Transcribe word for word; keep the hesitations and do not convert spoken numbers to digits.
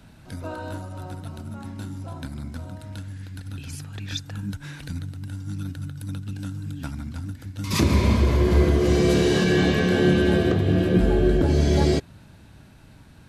Izvorište.